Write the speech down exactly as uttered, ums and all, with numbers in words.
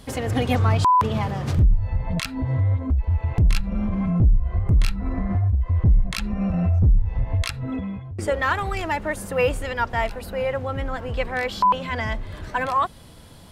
person is gonna get my shitty head up. So not only am I persuasive enough that I persuaded a woman to let me give her a shitty henna, but I'm also